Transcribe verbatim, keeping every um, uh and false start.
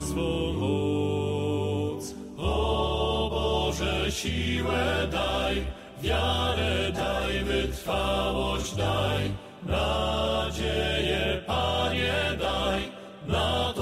swą moc. O Boże, siłę daj, wiarę daj, wytrwałość daj, nadzieję, Panie, daj, na to